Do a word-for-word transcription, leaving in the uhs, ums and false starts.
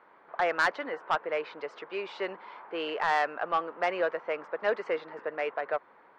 I imagine, is population distribution, the um, among many other things, but no decision has been made by government.